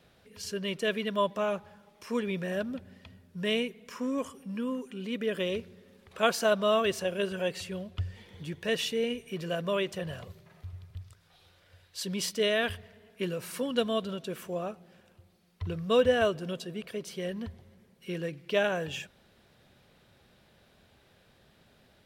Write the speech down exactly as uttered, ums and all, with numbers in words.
Ce n'est évidemment pas pour lui-même, mais pour nous libérer par sa mort et sa résurrection du péché et de la mort éternelle. Ce mystère est le fondement de notre foi, le modèle de notre vie chrétienne et le gage